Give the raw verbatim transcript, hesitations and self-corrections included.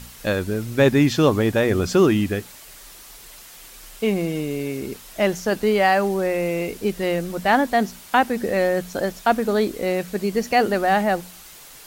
Hvad er det, I sidder med i dag, eller sidder I i dag? Øh, altså, det er jo øh, et øh, moderne dansk træbyg, øh, træbyggeri, øh, fordi det skal det være her